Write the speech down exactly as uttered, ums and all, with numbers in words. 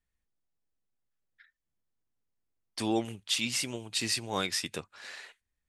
Tuvo muchísimo, muchísimo éxito.